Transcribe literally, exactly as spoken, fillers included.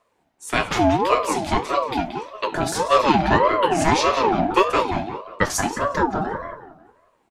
Certaines calcifications est considérée comme exagérément détaillée pour ses contemporains.